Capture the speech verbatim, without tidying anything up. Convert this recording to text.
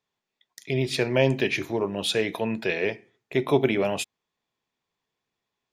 Inizialmente ci furono sei contee che coprivano